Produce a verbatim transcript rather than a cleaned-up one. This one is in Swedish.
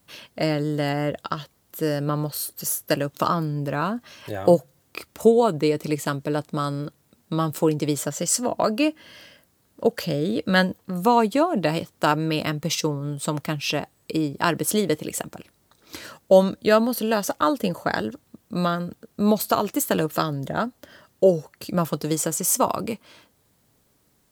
eller att eh, man måste ställa upp för andra. Ja. Och på det till exempel att man, man får inte visa sig svag. Okej, okay, men vad gör detta med en person som kanske i arbetslivet till exempel? Om jag måste lösa allting själv, man måste alltid ställa upp för andra och man får inte visa sig svag.